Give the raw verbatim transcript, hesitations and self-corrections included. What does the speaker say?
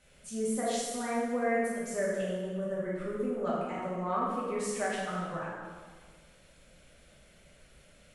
To use such slang words, observed Amy with a reproving look at the long figure stretched on the ground.